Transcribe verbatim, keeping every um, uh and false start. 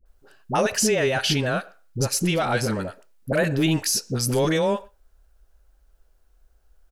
Alexia Jašina za Steva Eisermana. Red Wings zdvorilo.